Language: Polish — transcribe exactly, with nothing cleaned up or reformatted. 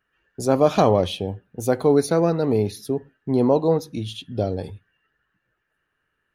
"Zawahała się, zakołysała na miejscu, nie mogąc iść dalej."